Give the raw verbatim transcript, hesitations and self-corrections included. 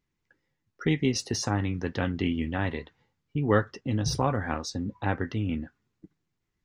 Previous to signing the Dundee United, he worked in a slaughterhouse in Aberdeen.